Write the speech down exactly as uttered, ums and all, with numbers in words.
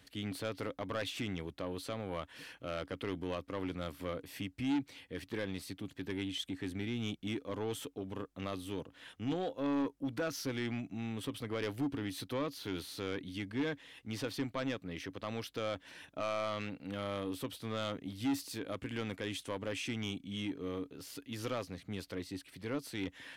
инициатор обращения вот того самого, которое было отправлено в ФИПИ, Федеральный институт педагогических измерений, и Рособрнадзор. Но удастся ли, собственно говоря, выправить ситуацию с ЕГЭ, не совсем понятно еще, потому что, собственно, есть определенное количество обращений и из разных мест Российской Федерации